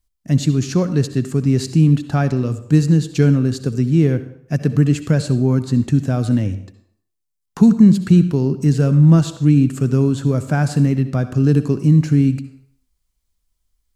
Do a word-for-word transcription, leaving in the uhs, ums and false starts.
and she was shortlisted for the esteemed title of Business Journalist of the Year at the British Press Awards in two thousand eight. Putin's People is a must-read for those who are fascinated by political intrigue